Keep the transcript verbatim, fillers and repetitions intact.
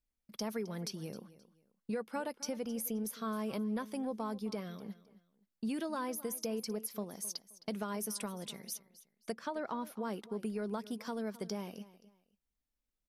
everyone to you. Your productivity seems high and nothing will bog you down. Utilize this day to its fullest, advise astrologers. The color off-white will be your lucky color of the day.